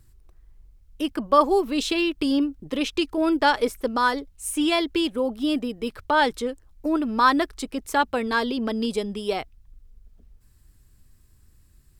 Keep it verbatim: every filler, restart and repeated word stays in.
इक बहु विशेई टीम द्रिश्टीकोण दा इस्तेमाल सीऐल्लपी रोगियें दी दिक्खभाल च हून मानक चकित्सा प्रणाली मन्नी जंदी ऐ।